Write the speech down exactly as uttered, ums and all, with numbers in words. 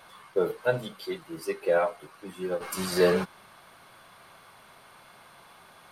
peuvent indiquer des écarts de plusieurs dizaines.